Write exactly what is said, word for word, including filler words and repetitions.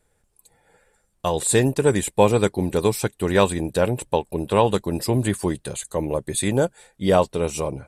El centre disposa de comptadors sectorials interns pel control de consums i fuites, com la piscina i altres zones.